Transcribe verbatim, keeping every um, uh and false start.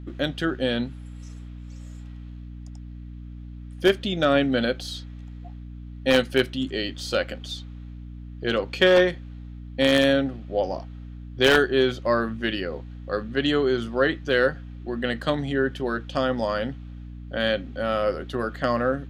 enter in fifty-nine minutes and fifty-eight seconds. Hit OK, and voila. There is our video. Our video is right there. We're going to come here to our timeline and uh, to our counter,